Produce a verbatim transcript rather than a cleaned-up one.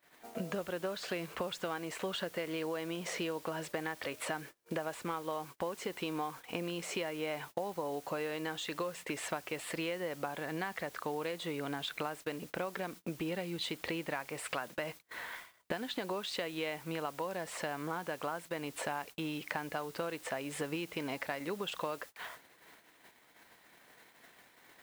Dobrodošli, poštovani slušatelji, u emisiju Glazbena trica. Da vas malo podsjetimo, emisija je ovo u kojoj naši gosti svake srijede bar nakratko uređuju naš glazbeni program birajući tri drage skladbe. Današnja gošća je Mila Boras, mlada glazbenica i kantautorica iz Vitine kraj Ljubuškog.